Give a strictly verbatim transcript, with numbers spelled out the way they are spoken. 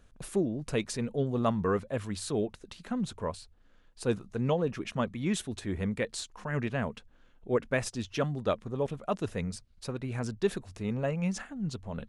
A fool takes in all the lumber of every sort that he comes across, so that the knowledge which might be useful to him gets crowded out, or at best is jumbled up with a lot of other things, so that he has a difficulty in laying his hands upon it.